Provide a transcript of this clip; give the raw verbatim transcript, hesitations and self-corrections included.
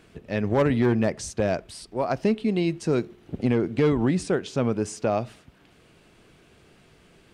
And what are your next steps? Well, I think you need to, you know, go research some of this stuff.